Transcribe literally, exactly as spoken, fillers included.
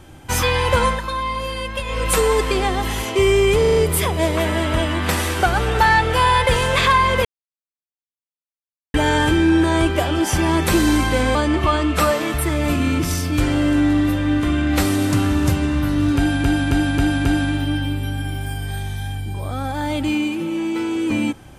是轮回已经注定一切，茫茫的人海里，咱爱感谢天地，缓缓过这一生。我爱你。